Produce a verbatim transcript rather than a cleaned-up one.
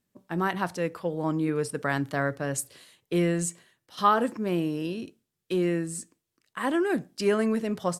I might have to call on you as the brand therapist, is part of me is, I don't know, dealing with imposter